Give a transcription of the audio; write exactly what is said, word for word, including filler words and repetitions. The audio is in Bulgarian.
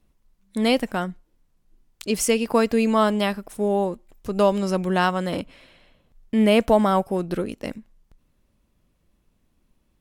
Не е така. И всеки, който има някакво подобно заболяване, не е по-малко от другите.